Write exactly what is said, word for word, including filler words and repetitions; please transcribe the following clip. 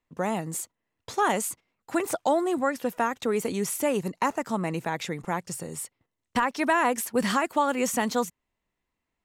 brands. Plus, Quince only works with factories that use safe and ethical manufacturing practices. Pack your bags with high-quality essentials